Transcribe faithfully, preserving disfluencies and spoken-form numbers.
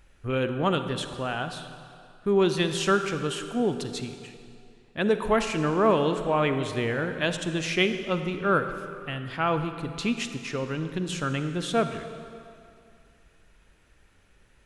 who had one of this class, who was in search of a school to teach. And the question arose while he was there as to the shape of the earth and how he could teach the children concerning the subject.